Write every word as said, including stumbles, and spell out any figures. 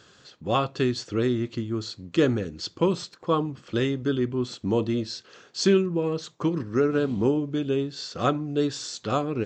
Vates Thraecius gemens postquam flebilibus modis Silvas currere mobiles amnes stare.